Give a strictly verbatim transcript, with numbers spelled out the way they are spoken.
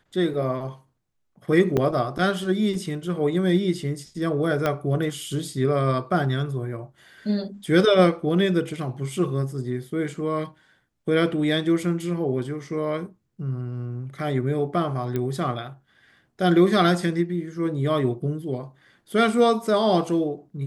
这个回国的，但是疫情之后，因为疫情期间我也在国内实习了半年左右，嗯觉得国内的职场不适合自己，所以说回来读研究生之后，我就说，嗯，看有没有办法留下来。但留下来前提必须说你要有工作。虽然说在澳洲。